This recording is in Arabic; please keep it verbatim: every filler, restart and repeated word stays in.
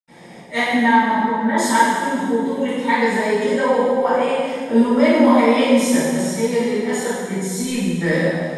إحنا ما كناش عارفين خطورة حاجة زي كده، وهو إيه يومين وهينسى، بس هي للأسف بتسيب